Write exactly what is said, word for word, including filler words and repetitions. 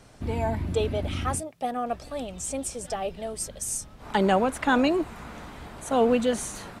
There. David hasn't been on a plane since his diagnosis. I know what's coming, so we just